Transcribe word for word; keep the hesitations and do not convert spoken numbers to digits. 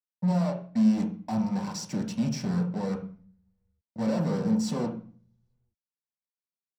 not be a master teacher or whatever. And so